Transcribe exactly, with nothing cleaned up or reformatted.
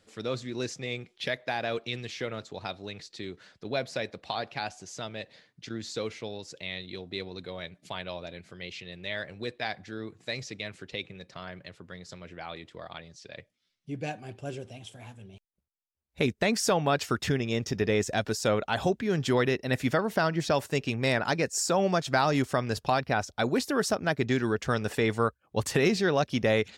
For those of you listening, check that out. In the show notes, we'll have links to the website, the podcast, the summit, Drew's socials, and you'll be able to go and find all that information in there. And with that, Drew, thanks again for taking the time and for bringing so much value to our audience today. You bet. My pleasure. Thanks for having me. Hey, thanks so much for tuning in to today's episode. I hope you enjoyed it. And if you've ever found yourself thinking, man, I get so much value from this podcast, I wish there was something I could do to return the favor. Well, today's your lucky day.